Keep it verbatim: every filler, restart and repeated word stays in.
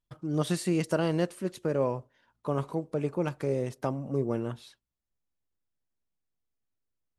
No sé si estarán en Netflix, pero conozco películas que están muy buenas.